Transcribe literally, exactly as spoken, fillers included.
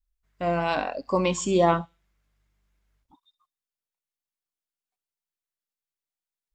eh, come sia.